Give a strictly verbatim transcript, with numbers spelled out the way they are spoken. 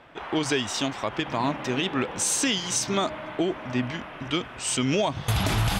aux Haïtiens frappés par un terrible séisme au début de ce mois.